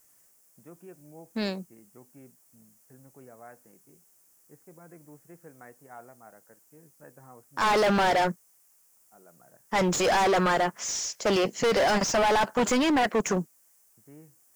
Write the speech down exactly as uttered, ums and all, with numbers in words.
जो कि एक मूक फिल्म हम्म। थी, जो कि फिल्म में कोई आवाज नहीं थी। इसके बाद एक दूसरी फिल्म आई थी आला मारा करके, शायद हाँ उसमें आला आलम आरा। आला मारा। हाँ जी, आलम आरा। चलिए फिर अ, सवाल आप पूछेंगे, मैं पूछूं? जी